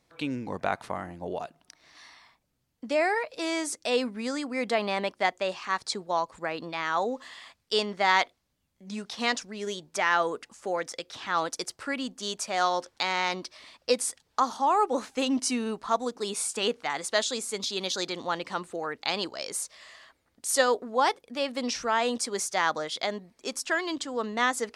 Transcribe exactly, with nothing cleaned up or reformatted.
working or backfiring or what? There is a really weird dynamic that they have to walk right now in that you can't really doubt Ford's account. It's pretty detailed, and it's a horrible thing to publicly state that, especially since she initially didn't want to come forward anyways. So what they've been trying to establish, and it's turned into a massive